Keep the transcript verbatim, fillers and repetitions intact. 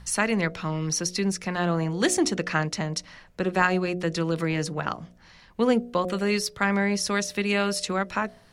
citing their poems so students can not only listen to the content, but evaluate the delivery as well. We'll link both of these primary source videos to our podcast